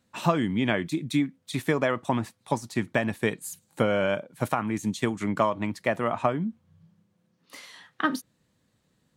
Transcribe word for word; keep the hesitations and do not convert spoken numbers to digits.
home? You know, do, do, you, do you feel there are positive benefits for, for families and children gardening together at home? Absolutely.